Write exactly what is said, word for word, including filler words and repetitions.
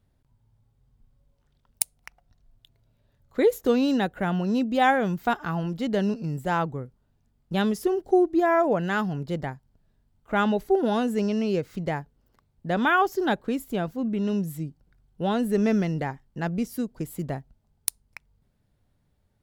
Kristoni na Kramonyi biara mfa ahomgyeda no ndzi agor. Nyamesom kuw biara wɔ n'ahomgyeda. Kramofo hɔn dze no yɛ fida. Dɛmara nso na Kristianfo binom dzi wɔn dze Memenda na bi nso Kwasida.